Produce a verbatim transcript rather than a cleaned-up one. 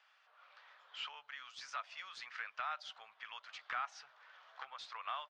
Sobre os desafios enfrentados como piloto de caça, como astronauta